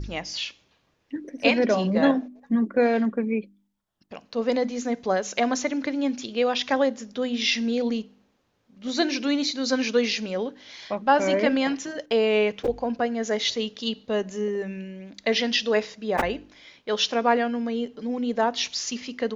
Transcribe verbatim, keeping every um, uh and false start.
Conheces? Estás É a ver onde? antiga. Não, nunca, nunca vi. Pronto, estou a ver na Disney Plus. É uma série um bocadinho antiga. Eu acho que ela é de dois mil e dos anos do início dos anos dois mil. Ok. Basicamente é tu acompanhas esta equipa de hum, agentes do F B I. Eles trabalham numa, i- numa unidade específica do